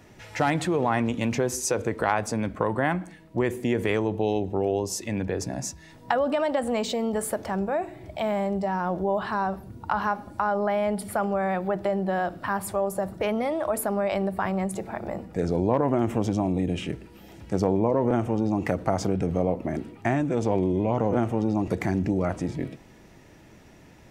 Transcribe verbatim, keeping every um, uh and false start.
Trying to align the interests of the grads in the program with the available roles in the business. I will get my designation this September, and uh, we'll have, I'll, have, I'll land somewhere within the past roles I've been in or somewhere in the finance department. There's a lot of emphasis on leadership. There's a lot of emphasis on capacity development, and there's a lot of emphasis on the can-do attitude.